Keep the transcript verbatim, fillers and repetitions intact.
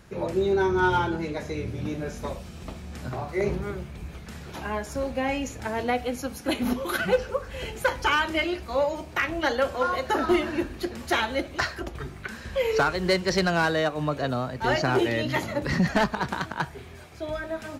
Huwag nyo nang uh, anuhin kasi beginners to. Okay? Mm-hmm. uh, so guys, uh, like and subscribe po kayo sa channel ko. Utang na loob. Ito po yung YouTube channel ko. Sa akin din kasi nangalay ako mag ano. Ito yung sa akin. So ano kang